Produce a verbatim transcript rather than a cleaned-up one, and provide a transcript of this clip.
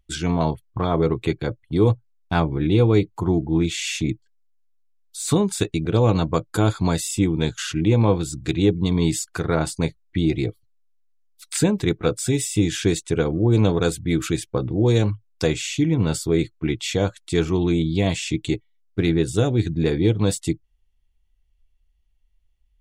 сжимал в правой руке копье, а в левой круглый щит. Солнце играло на боках массивных шлемов с гребнями из красных перьев. В центре процессии шестеро воинов, разбившись подвое, тащили на своих плечах тяжелые ящики, привязав их для верности